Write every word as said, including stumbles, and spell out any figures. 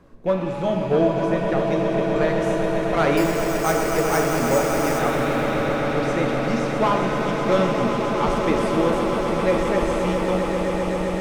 Quando John Rawls dizendo que alguém é complexo, para ele faz ser mais embora que ou seja, desqualificando as pessoas que necessitam